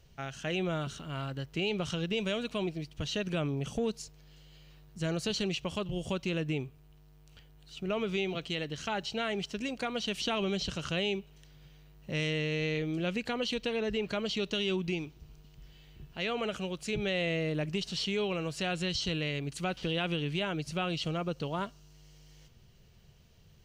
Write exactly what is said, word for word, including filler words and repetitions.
החיים הדתיים והחרדים, והיום זה כבר מתפשט גם מחוץ, זה הנושא של משפחות ברוכות ילדים. שלא מביאים רק ילד אחד, שניים, משתדלים כמה שאפשר במשך החיים, להביא כמה שיותר ילדים, כמה שיותר יהודים. היום אנחנו רוצים להקדיש את השיעור לנושא הזה של מצוות פריה ורבייה, המצווה הראשונה בתורה.